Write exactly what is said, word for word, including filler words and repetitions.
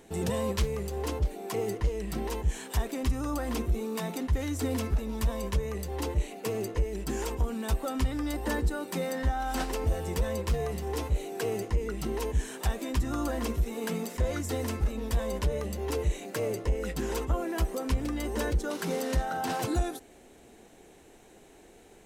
Deny way, eh, eh. I can do anything, I can face anything my way, eh, eh. Ona kwa meneta chokela, deny way, eh, eh. I can do anything, face anything my way, eh, eh. Ona kwa meneta chokela.